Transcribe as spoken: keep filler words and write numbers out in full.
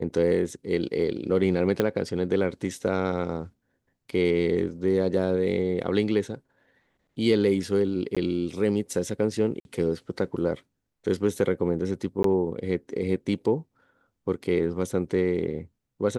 Entonces, el, el, originalmente la canción es del artista que es de allá de habla inglesa y él le hizo el, el remix a esa canción y quedó espectacular. Entonces, pues te recomiendo ese tipo, ese, ese tipo porque es bastante, bastante